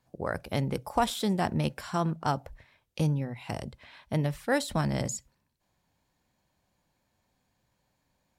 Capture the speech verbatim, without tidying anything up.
work and the question that may come up in your head. And the first one is,